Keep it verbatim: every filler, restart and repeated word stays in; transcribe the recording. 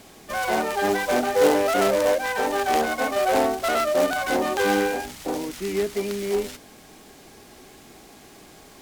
Who do you think is